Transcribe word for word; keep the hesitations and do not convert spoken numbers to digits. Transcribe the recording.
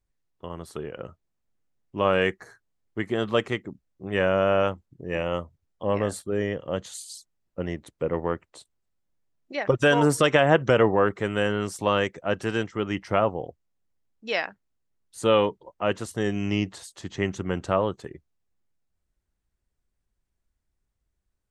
Honestly, yeah. Like we can like it, yeah, yeah. Honestly, yeah. I just I need better work. Yeah. But then well, it's like I had better work, and then it's like I didn't really travel. Yeah. So I just need to change the mentality.